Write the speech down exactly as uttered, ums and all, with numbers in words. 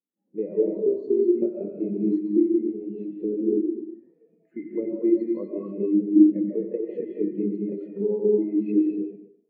They also safeguard against discriminatory treatment based on age and protection against expropriation.